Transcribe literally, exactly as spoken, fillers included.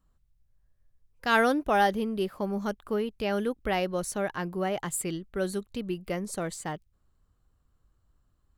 কাৰণ পৰাধীন দেশসমূহতকৈ তেওঁলোক প্ৰায় বছৰ আগুৱাই আছিল প্ৰযুক্তি বিজ্ঞান চৰ্চাত